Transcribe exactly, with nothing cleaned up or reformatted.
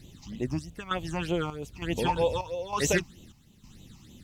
Les deux items à visage euh, spirituel. Oh, oh, oh, oh, ça...